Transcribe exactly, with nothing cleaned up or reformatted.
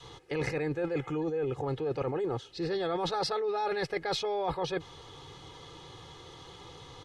el gerente del club del Juventud de Torremolinos. Sí, señor. Vamos a saludar en este caso a José